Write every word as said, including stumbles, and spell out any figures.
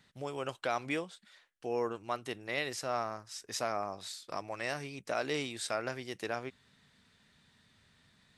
muy buenos cambios por mantener esas, esas ah, monedas digitales y usar las billeteras